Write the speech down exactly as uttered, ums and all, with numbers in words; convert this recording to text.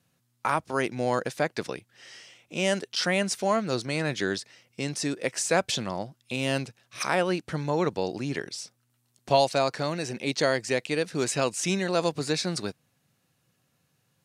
operate more effectively, and transform those managers into exceptional and highly promotable leaders. Paul Falcone is an H R executive who has held senior level positions with